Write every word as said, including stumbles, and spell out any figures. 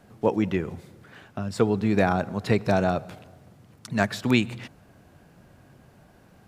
what we do. Uh, so we'll do that. We'll take that up next week.